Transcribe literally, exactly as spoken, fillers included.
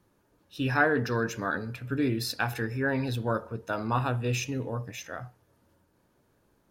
He hired George Martin to produce after hearing his work with the Mahavishnu Orchestra.